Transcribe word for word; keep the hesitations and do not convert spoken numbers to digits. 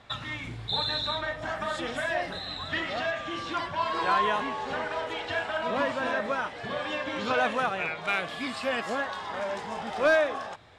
Il n'y a rien. Ouais, il va l'avoir. Il va l'avoir, rien. Ouais. Ouais.